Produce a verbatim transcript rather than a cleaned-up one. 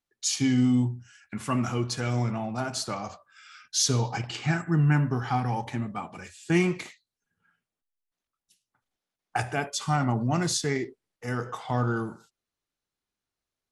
to and from the hotel and all that stuff. So I can't remember how it all came about, but I think at that time, I want to say Eric Carter